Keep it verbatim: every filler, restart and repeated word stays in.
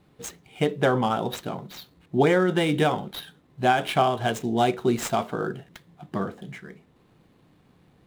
hit their milestones. Where they don't, that child has likely suffered a birth injury.